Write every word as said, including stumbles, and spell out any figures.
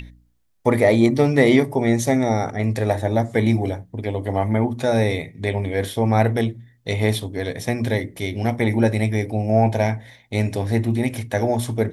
Porque ahí es donde ellos comienzan a, a entrelazar las películas, porque lo que más me gusta de, del universo Marvel es eso, que es entre que una película tiene que ver con otra, entonces tú tienes que estar como súper